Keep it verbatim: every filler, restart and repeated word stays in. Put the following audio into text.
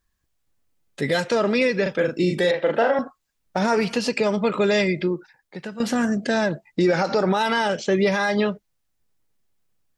Te quedaste dormido y te, desper- y te despertaron. Ajá, viste ese que vamos para el colegio y tú, ¿qué está pasando y tal? Y ves a tu hermana hace diez años.